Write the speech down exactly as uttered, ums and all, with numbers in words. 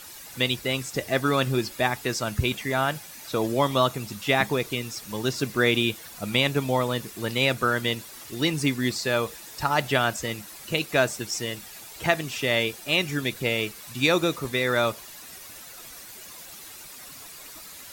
Many thanks to everyone who has backed us on Patreon. So a warm welcome to Jack Wickens, Melissa Brady, Amanda Moreland, Linnea Berman, Lindsay Russo, Todd Johnson, Kate Gustafson, Kevin Shea, Andrew McKay, Diogo Cravero,